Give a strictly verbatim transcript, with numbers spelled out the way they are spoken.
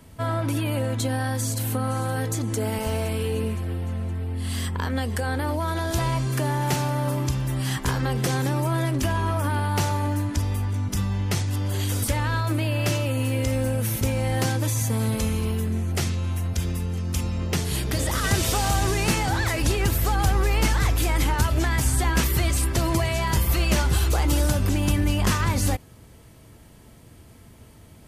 You just for today. I'm not gonna wanna let go. I'm not gonna wanna go home. Tell me you feel the same. 'Cause I'm for real, are you for real? I can't help myself, it's the way I feel when you look me in the eyes like